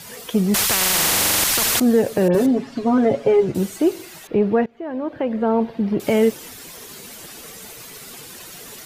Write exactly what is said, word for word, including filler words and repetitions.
qui est disponible, surtout le E, mais souvent le L aussi. Et voici un autre exemple du L.